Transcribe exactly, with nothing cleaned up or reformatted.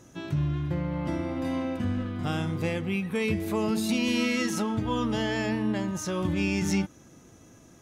I'm very grateful she is a woman and so easy